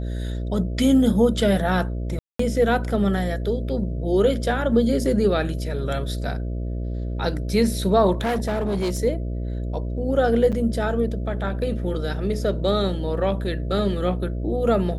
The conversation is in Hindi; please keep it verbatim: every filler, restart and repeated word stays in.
और दिन हो चाहे रात, दिवाली से रात का मनाया तो तो भोरे चार बजे से दिवाली चल रहा है उसका। अग जिस सुबह उठा है चार बजे से और पूरा अगले दिन चार बजे तो पटाखे ही फोड़ रहा है हमेशा, बम और रॉकेट, बम रॉकेट, पूरा